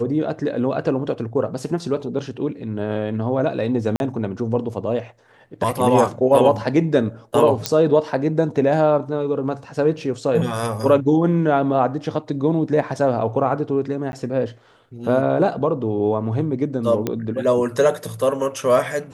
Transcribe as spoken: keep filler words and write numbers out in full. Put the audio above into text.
ودي قتل اللي هو قتل متعه الكوره. بس في نفس الوقت ما تقدرش تقول ان ان هو لا، لان زمان كنا بنشوف برضه فضايح اه تحكيميه في طبعا كور واضحه طبعا جدا، كره اوف طبعا. سايد واضحه جدا تلاقيها ما اتحسبتش اوف آه سايد، آه كره آه. جون ما عدتش خط الجون وتلاقي حسبها، او كره عدت وتلاقي ما يحسبهاش. مم. فلا برضه هو مهم جدا طب الموضوع دلوقتي. لو قلت لك تختار ماتش واحد